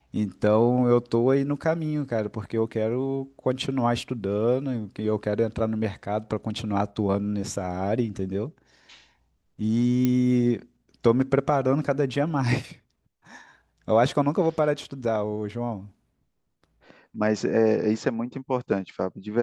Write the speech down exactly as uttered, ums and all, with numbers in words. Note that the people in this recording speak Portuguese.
Então eu tô aí no caminho, cara, porque eu quero continuar estudando, e eu quero entrar no mercado para continuar atuando nessa área, entendeu? E tô me preparando cada dia mais. Eu acho que eu nunca vou parar de estudar, ô João. Mas é, isso é muito importante, Fábio.